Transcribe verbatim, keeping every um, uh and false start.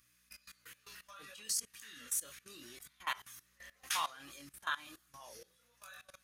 A juicy piece of meat hath fallen in thine bowl.